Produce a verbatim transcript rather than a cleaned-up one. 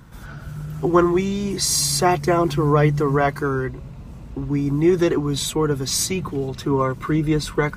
When we sat down to write the record, we knew that it was sort of a sequel to our previous record.